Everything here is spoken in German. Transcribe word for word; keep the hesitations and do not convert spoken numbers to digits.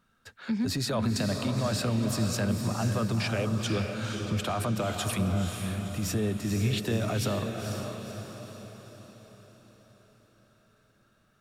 Mhm. Das ist ja auch in seiner Gegenäußerung, in seinem Verantwortungsschreiben zur, zum Strafantrag zu finden. Diese, diese Geschichte, also